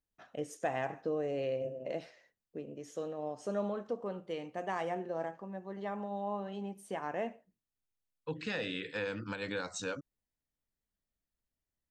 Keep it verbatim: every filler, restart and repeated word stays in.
esperto e quindi sono, sono molto contenta. Dai, allora, come vogliamo iniziare? Ok, eh, Maria Grazia,